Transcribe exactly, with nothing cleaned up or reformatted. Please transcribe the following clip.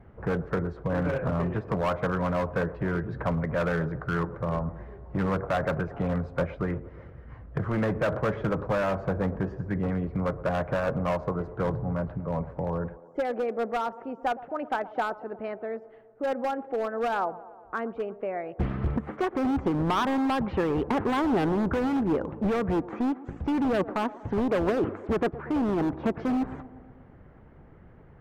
good for this win. Um, just to watch everyone out there too, just coming together as a group. Um, you look back at this game, especially if we make that push to the playoffs, I think this is the game you can look back at, and also this builds momentum going forward. Sergei Bobrovsky subbed twenty-five shots for the Panthers, who had won four in a row. I'm Jane Ferry. Step into modern luxury at Langham in Grandview. Your boutique Studio Plus suite awaits with a premium kitchen,